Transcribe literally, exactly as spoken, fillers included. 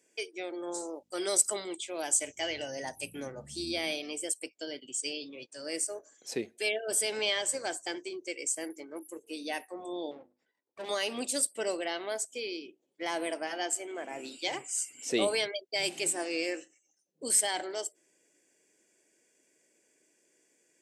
Yo no conozco mucho acerca de lo de la tecnología en ese aspecto del diseño y todo eso, Sí. pero se me hace bastante interesante, ¿no? Porque ya como, como hay muchos programas que la verdad hacen maravillas, Sí. obviamente hay que saber usarlos